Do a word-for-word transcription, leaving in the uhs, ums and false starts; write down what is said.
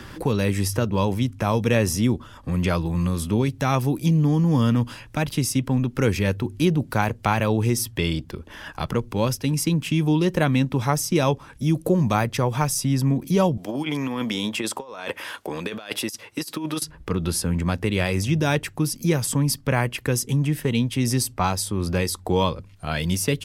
Colégio Estadual Vital Brasil, onde alunos do oitavo e nono ano participam do projeto Educar para o Respeito. A proposta incentiva o letramento racial e o combate ao racismo e ao bullying no ambiente escolar, com debates, estudos, produção de materiais didáticos e ações práticas em diferentes espaços da escola. A iniciativa